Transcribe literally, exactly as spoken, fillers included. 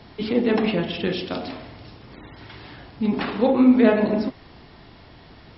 Der Büchertisch statt. Die Gruppen werden in